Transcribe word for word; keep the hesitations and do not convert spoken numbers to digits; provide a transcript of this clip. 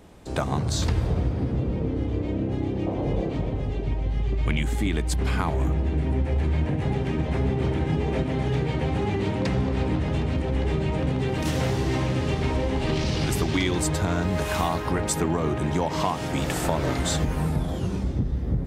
Dance. When you feel its power. As the wheels turn, the car grips the road and your heartbeat follows.